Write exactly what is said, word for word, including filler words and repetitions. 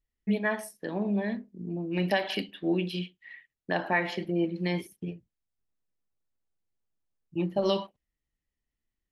Determinação, né? Mu- Muita atitude da parte dele nesse, muita loucura.